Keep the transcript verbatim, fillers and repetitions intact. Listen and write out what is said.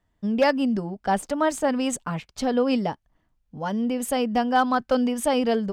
ಅಂಗ್ಡ್ಯಾಗಿಂದು customer service ಅಷ್ಟ್ ಛಲೋ ಇಲ್ಲಾ, ಒಂದ್ ದಿವ್ಸ ಇದ್ದಂಗ ಮತ್ತೊಂದ್ ದಿವ್ಸ ಇರಲ್ದು.